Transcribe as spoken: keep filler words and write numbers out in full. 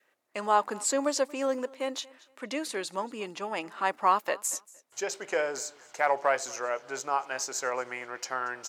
And while consumers are feeling the pinch, producers won't be enjoying high profits. Just because cattle prices are up does not necessarily mean returns